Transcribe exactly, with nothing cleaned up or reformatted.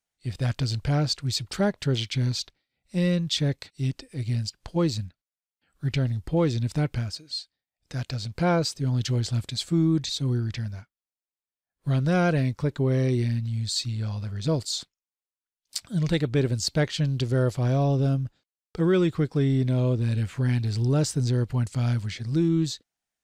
If that doesn't pass, we subtract treasure chest and check it against poison, returning poison if that passes. If that doesn't pass, the only choice left is food, so we return that. Run that and click away and you see all the results. It'll take a bit of inspection to verify all of them, but really quickly you know that if rand is less than zero point five, we should lose.